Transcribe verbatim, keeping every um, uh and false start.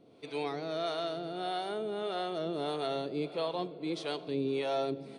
دعائك رب شقيا